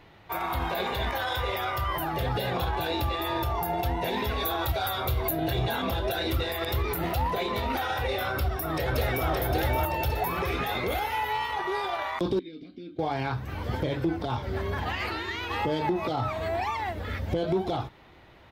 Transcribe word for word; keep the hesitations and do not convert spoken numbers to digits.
Tôi điều thứ tư quài à, Peduka, Peduka, Peduka.